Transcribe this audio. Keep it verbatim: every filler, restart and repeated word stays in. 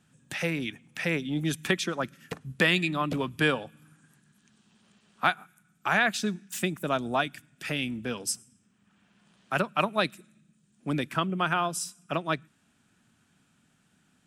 paid, paid. You can just picture it like banging onto a bill. I I actually think that I like paying bills. I don't I don't like when they come to my house. I don't like